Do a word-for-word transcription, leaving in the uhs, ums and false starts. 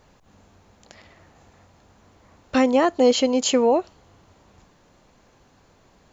понятно еще ничего